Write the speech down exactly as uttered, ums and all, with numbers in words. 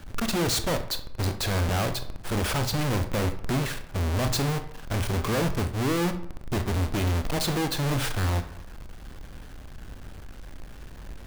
Prettier spot, as it turned out, for the fattening of both beef and mutton, and for the growth of wool, it would have been impossible to have found.